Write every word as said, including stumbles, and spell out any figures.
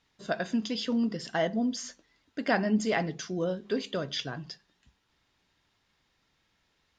Zur Veröffentlichung des Albums begannen sie eine Tour durch Deutschland.